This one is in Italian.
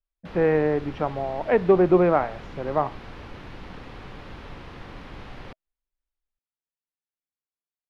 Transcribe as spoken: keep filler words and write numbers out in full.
eh, diciamo, è dove doveva essere, va.